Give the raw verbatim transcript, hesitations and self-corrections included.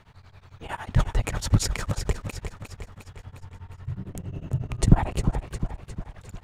Yeah, I don't think I'm supposed to kill this. Too bad I killed it.